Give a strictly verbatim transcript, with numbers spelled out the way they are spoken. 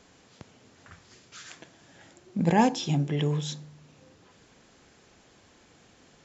братья блюз